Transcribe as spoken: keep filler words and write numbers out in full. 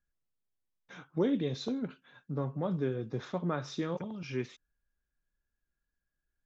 Oui, bien sûr. Donc moi, de, de formation, je